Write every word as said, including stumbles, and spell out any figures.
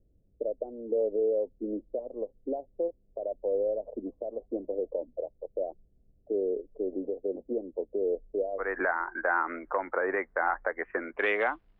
tratando de optimizar los plazos para poder agilizar los tiempos de compra. O sea, que, que desde el tiempo que se abre la, la compra directa hasta que se entrega,